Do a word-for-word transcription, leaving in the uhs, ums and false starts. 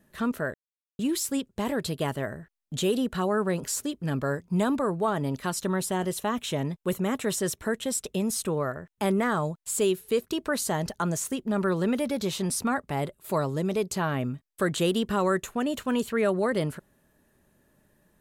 comfort. You sleep better together. J D Power ranks Sleep Number number one in customer satisfaction with mattresses purchased in-store. And now, save fifty percent on the Sleep Number Limited Edition Smart Bed for a limited time. For J D Power twenty twenty-three award information...